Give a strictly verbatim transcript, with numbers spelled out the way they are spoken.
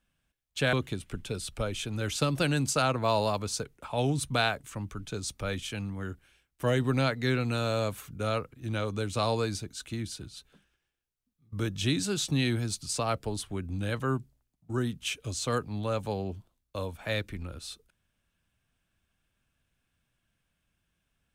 checkbook his participation. There's something inside of all of us that holds back from participation. We're afraid we're not good enough. You know, there's all these excuses. But Jesus knew his disciples would never reach a certain level of happiness